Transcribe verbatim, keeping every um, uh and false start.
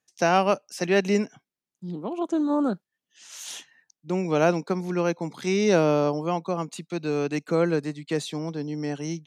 Star. Salut Adeline. Bonjour tout le monde. Donc voilà, donc comme vous l'aurez compris, heu, on veut encore un petit peu de d'école, d'éducation, de numérique,